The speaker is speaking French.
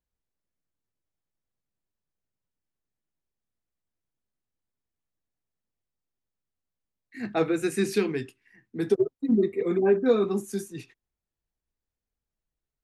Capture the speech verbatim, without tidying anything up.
Ah bah ça c'est sûr, mec. Mais toi aussi, mec, on est à deux hein, dans ce souci.